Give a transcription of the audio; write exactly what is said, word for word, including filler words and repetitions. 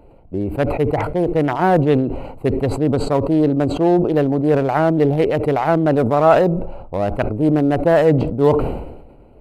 بفتح تحقيق عاجل في التسريب الصوتي المنسوب إلى المدير العام للهيئة العامة للضرائب وتقديم النتائج بوقت